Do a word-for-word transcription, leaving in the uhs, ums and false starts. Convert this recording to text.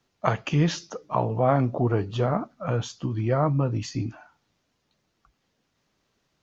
Aquest el va encoratjar a estudiar medicina.